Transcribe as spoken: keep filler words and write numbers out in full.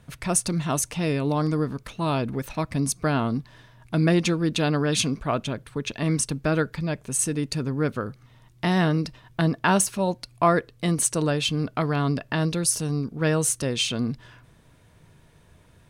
of Custom House K along the River Clyde with Hawkins Brown, a major regeneration project which aims to better connect the city to the river, and an asphalt art installation around Anderson Rail Station,